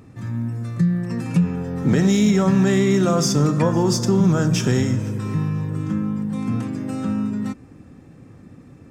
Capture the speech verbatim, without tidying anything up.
Mini an méi lasse Wawostum entschreef.